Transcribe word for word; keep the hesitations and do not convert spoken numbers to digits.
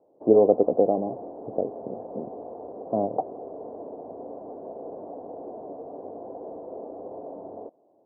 洋画とかドラマ見たりしてますね。はい。